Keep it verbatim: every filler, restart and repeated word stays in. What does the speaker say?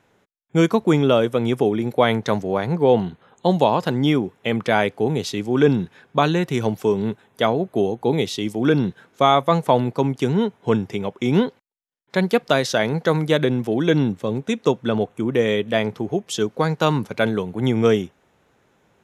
Người có quyền lợi và nghĩa vụ liên quan trong vụ án gồm ông Võ Thành Nhiêu, em trai của nghệ sĩ Vũ Linh, bà Lê Thị Hồng Phượng, cháu của cố nghệ sĩ Vũ Linh và văn phòng công chứng Huỳnh Thị Ngọc Yến. Tranh chấp tài sản trong gia đình Vũ Linh vẫn tiếp tục là một chủ đề đang thu hút sự quan tâm và tranh luận của nhiều người.